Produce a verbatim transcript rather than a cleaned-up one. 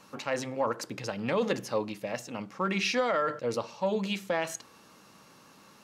advertising works because I know that it's Hoagie Fest, and I'm pretty sure there's a Hoagie Fest